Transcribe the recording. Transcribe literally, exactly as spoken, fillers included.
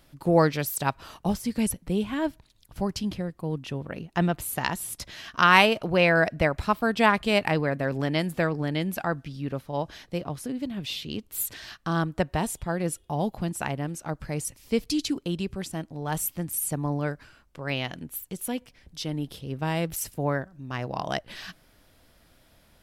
gorgeous stuff. Also, you guys, they have fourteen karat gold jewelry. I'm obsessed. I wear their puffer jacket. I wear their linens. Their linens are beautiful. They also even have sheets. Um, the best part is all Quince items are priced fifty to eighty percent less than similar brands. It's like Jenny K vibes for my wallet.